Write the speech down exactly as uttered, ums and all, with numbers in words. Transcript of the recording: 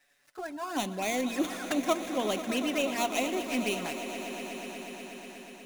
What's going on? Why are you uncomfortable? Like, maybe they have I understand being like